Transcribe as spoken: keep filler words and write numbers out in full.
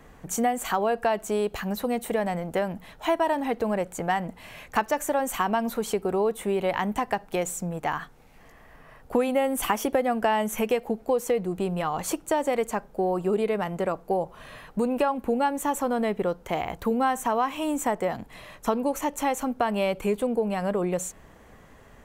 지난 사월까지 방송에 출연하는 등 활발한 활동을 했지만 갑작스런 사망 소식으로 주위를 안타깝게 했습니다. 고인은 사십여 년간 세계 곳곳을 누비며 식자재를 찾고 요리를 만들었고 문경 봉암사 선원을 비롯해 동아사와 해인사 등 전국 사찰 선방에 대중공양을 올렸습니다.